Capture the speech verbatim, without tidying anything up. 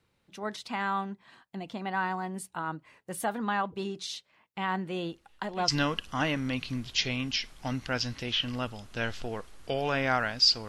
Georgetown in the Cayman Islands, um, the Seven Mile Beach, and the I love. Please note, I am making the change on presentation level. Therefore, all A R S or